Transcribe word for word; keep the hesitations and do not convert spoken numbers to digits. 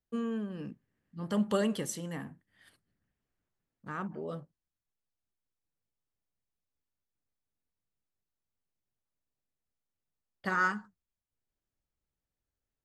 Hum, não tão punk assim, né? Ah, boa. Tá.